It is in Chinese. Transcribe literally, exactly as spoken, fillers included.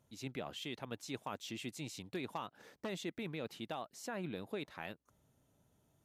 已经表示他们计划持续进行对话，但是并没有提到下一轮会谈